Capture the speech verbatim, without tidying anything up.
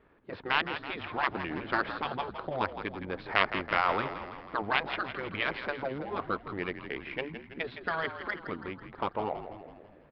His Majesty's revenues are seldom collected in this happy valley. The rents are dubious and the water communication is very frequently cut off.